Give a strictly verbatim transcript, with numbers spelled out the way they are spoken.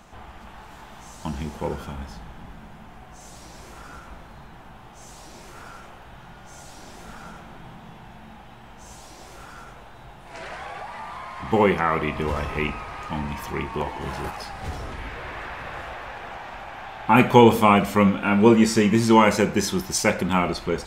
on who qualifies. Boy howdy do I hate only three block wizards. I qualified from, and well you see, this is why I said this was the second hardest place.